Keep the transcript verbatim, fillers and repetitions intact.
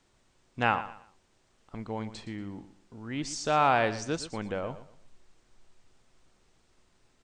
Now, I'm going to resize this window